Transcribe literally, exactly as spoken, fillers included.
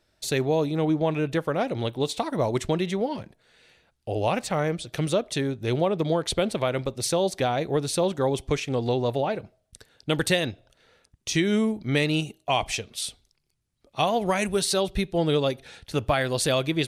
say, well, you know, we wanted a different item. Like, let's talk about which one did you want? A lot of times it comes up to they wanted the more expensive item, but the sales guy or the sales girl was pushing a low-level item. Number ten, too many options. I'll ride with salespeople and they're like, to the buyer, they'll say, I'll give you